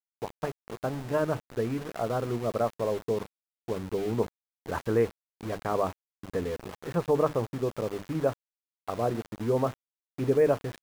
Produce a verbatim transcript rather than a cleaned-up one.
dan ganas de ir a darle un abrazo al autor cuando uno las lee y acaba de leerlas. Esas obras han sido traducidas a varios idiomas y de veras es